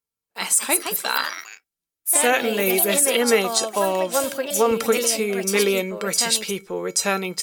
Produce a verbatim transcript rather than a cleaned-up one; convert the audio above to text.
best cope with that? Certainly, this image of one point two million British people returning to